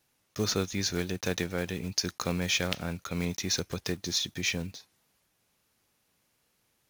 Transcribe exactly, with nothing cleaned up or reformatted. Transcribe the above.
Both of these were later divided into commercial and community-supported distributions.